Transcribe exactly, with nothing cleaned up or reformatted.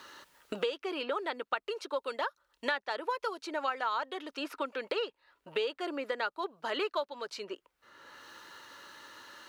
బేకరీలో నన్ను పట్టించుకోకుండా నా తరువాత వచ్చిన వాళ్ళ ఆర్డర్లు తీసుకుంటుంటే బేకర్ మీద నాకు భలే కోపమొచ్చింది.